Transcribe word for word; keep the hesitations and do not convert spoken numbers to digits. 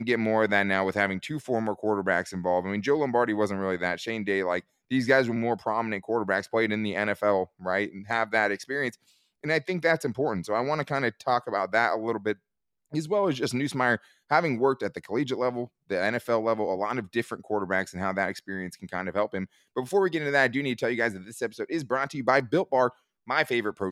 get more of that now with having two former quarterbacks involved. I mean, Joe Lombardi wasn't really that. Shane Day, like these guys were more prominent quarterbacks, played in the N F L, right, and have that experience. And I think that's important. So I want to kind of talk about that a little bit, as well as just Nussmeier having worked at the collegiate level, the N F L level, a lot of different quarterbacks and how that experience can kind of help him. But before we get into that, I do need to tell you guys that this episode is brought to you by Built Bar, my favorite protein